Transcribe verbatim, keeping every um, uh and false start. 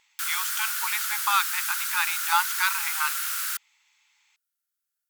Houston police ਵਿਭਾਗ ਦੇ ਅਧਿਕਾਰੀ ਜਾਂਚ ਕਰ ਰਹੇ ਹਨ।